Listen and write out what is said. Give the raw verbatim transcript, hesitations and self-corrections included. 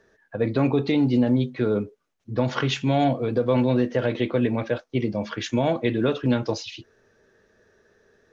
avec d'un côté une dynamique euh, d'enfrichement, euh, d'abandon des terres agricoles les moins fertiles et d'enfrichement, et de l'autre une intensification